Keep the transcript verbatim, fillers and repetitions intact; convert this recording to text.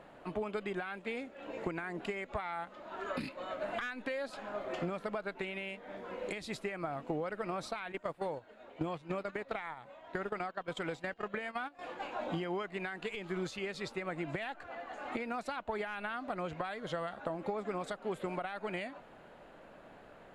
un punto adelante con anche para antes nós estamos tendo esse sistema que agora nós saímos para fora nós não estamos atrás agora que nós acabamos de solucionar o problema e agora que nós introduzir esse sistema aqui back e nós apoiamos para nós vai então coisa que nós acostumamos com ele